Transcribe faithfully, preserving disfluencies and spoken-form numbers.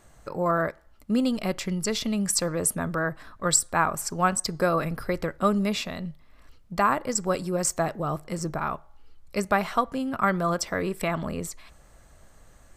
or meaning a transitioning service member or spouse wants to go and create their own mission. That is what U S Vet Wealth is about, is by helping our military families